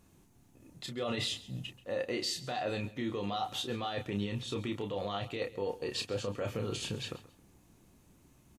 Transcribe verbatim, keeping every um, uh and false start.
to be honest, it's better than Google Maps in my opinion. Some people don't like it, but it's personal preference.